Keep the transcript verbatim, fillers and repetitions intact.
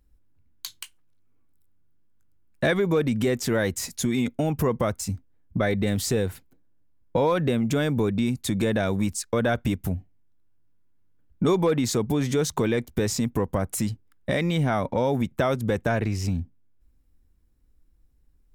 Everybody get right to im own property by themselves or dem join body together with other people. Nobody suppose just collect person property anyhow or without better reason.